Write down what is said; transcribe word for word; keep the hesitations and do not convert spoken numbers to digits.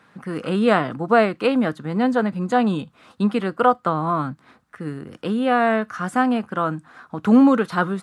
그 에이알 모바일 게임이었죠. 몇 년 전에 굉장히 인기를 끌었던 그 에이알 가상의 그런 동물을 잡을